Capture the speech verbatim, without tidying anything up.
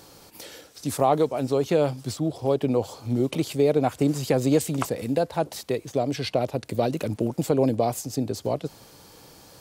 Die Frage, ob ein solcher Besuch heute noch möglich wäre, nachdem sich ja sehr viel verändert hat. Der Islamische Staat hat gewaltig an Boden verloren, im wahrsten Sinne des Wortes.